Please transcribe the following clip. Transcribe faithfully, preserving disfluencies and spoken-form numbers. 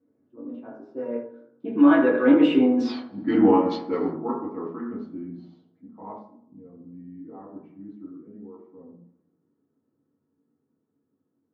what we try to say. Keep in mind that brain machines, good ones that would work with our frequencies, can cost you know the average user anywhere from